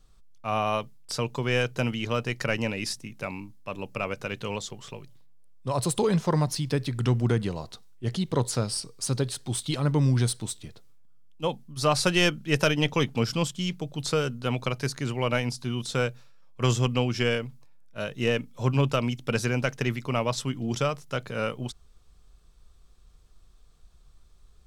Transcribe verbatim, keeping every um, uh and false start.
a celkově ten výhled je krajně nejistý. Tam padlo právě tady tohle sousloví. No a co s tou informací teď kdo bude dělat? Jaký proces se teď spustí anebo může spustit? No v zásadě je tady několik možností, pokud se demokraticky zvolené instituce rozhodnou, že je hodnota mít prezidenta, který vykonává svůj úřad, tak